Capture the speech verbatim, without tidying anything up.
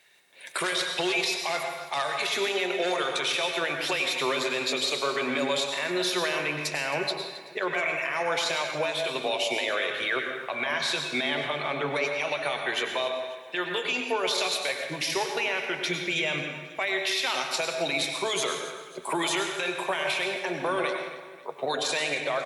Chris, police are, are issuing an order to shelter in place to residents of suburban Millis and the surrounding towns. They're about an hour southwest of the Boston area here. A massive manhunt underway, helicopters above. They're looking for a suspect who shortly after two p.m. fired shots at a police cruiser. The cruiser then crashing and burning. Reports saying a dark